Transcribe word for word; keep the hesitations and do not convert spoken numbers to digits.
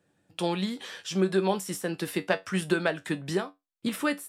Ton lit, je me demande si ça ne te fait pas plus de mal que de bien. Il faut être